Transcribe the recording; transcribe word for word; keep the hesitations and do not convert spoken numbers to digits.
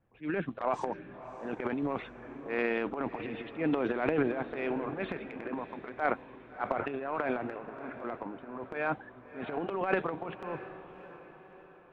posible. Es un trabajo en el que venimos eh, bueno, pues insistiendo desde la NEVE desde hace unos meses y que queremos concretar a partir de ahora en las negociaciones con la Comisión Europea. En segundo lugar, he propuesto